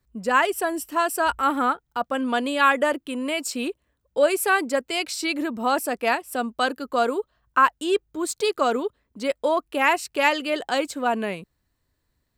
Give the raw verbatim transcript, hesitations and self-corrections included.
जाहि संस्थासँ अहाँ अपन मनीआर्डर किनने छी ओहिसँ जतेक शीघ्र भऽ सकय सम्पर्क करू आ ई पुष्टि करू जे ओ कैश कयल गेल अछि वा नहि।